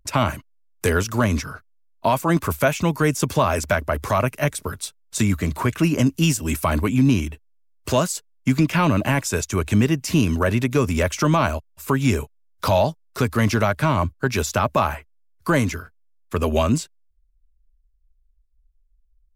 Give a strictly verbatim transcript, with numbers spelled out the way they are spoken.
time, there's Grainger, offering professional-grade supplies backed by product experts so you can quickly and easily find what you need. Plus, you can count on access to a committed team ready to go the extra mile for you. Call, click Grainger dot com, or just stop by. Grainger, for the ones